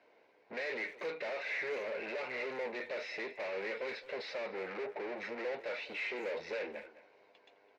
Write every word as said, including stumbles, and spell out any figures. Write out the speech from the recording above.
Mais les quotas furent largement dépassés par les responsables locaux voulant afficher leur zèle.